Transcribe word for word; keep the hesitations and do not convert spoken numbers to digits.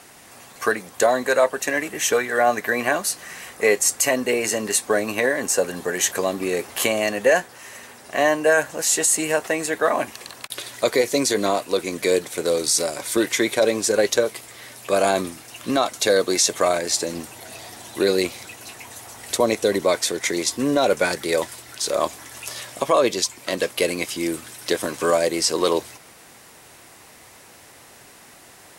pretty darn good opportunity to show you around the greenhouse. It's ten days into spring here in southern British Columbia, Canada, and uh, let's just see how things are growing. Okay, things are not looking good for those uh, fruit tree cuttings that I took, but I'm not terribly surprised, and really twenty, thirty bucks for a tree is not a bad deal. So I'll probably just end up getting a few different varieties, a little